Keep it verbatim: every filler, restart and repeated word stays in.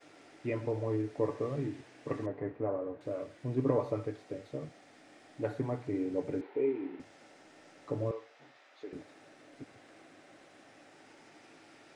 tiempo muy corto y porque me quedé clavado. O sea, un libro bastante extenso. Lástima que lo presté y como... Sí,